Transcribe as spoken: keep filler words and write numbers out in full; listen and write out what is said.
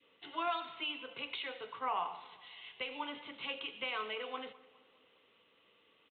The world sees a picture of the cross. They want us to take it down. They don't want us